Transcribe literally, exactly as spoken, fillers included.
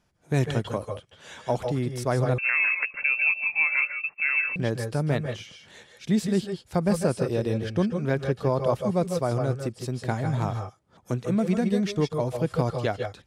Weltrekord. Weltrekord. Auch, Auch die, die zweihundert schnellster Mensch. Schließlich verbesserte er den Stundenweltrekord auf über zweihundertsiebzehn Kilometer pro Stunde. Und immer wieder ging Sturk auf Rekordjagd.